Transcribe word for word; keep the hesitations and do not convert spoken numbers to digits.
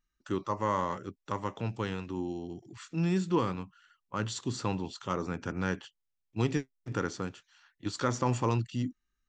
que eu tava, eu tava acompanhando no início do ano uma discussão de uns caras na internet, muito interessante. E os caras estavam falando que